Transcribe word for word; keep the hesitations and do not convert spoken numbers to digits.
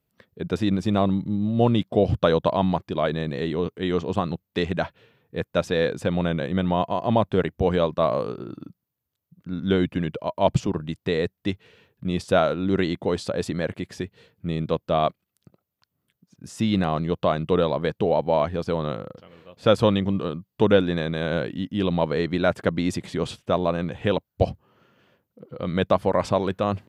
että siinä, siinä on moni kohta, jota ammattilainen ei, ei olisi osannut tehdä, että se semmoinen nimenomaan amatööripohjalta löytynyt absurditeetti niissä lyriikoissa esimerkiksi, niin tota, siinä on jotain todella vetoavaa, ja se on, se, se on niin kuin todellinen ilmaveivi lätkäbiisiksi, jos tällainen helppo metafora sallitaan.